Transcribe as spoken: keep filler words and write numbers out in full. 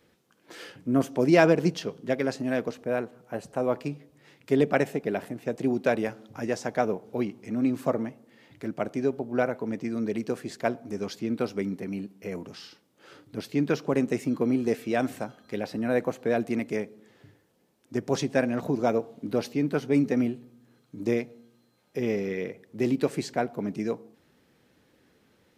Nos podía haber dicho, ya que la señora de Cospedal ha estado aquí, ¿qué le parece que la agencia tributaria haya sacado hoy en un informe que el Partido Popular ha cometido un delito fiscal de doscientos veinte mil euros? doscientos cuarenta y cinco mil de fianza que la señora de Cospedal tiene que depositar en el juzgado, doscientos veinte mil de eh, delito fiscal cometido